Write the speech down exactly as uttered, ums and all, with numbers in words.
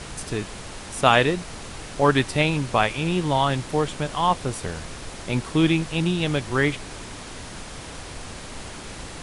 to cited or detained by any law enforcement officer, including any immigration